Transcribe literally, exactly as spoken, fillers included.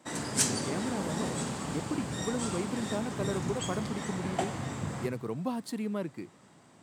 இந்த கேமராவால எப்படி இவ்வளவு வைப்ரன்ட்டான கலர கூட படம் பிடிக்க முடியுது? எனக்கு ரொம்ப ஆச்சரியமா இருக்கு.